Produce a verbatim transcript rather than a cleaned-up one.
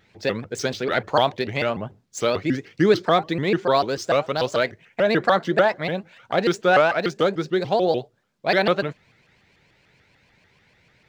him, essentially, I prompted him. So he he was prompting me for all this stuff, and I was like, I don't need to prompt you back, man. I just uh, I just dug this big hole. Like I got nothing.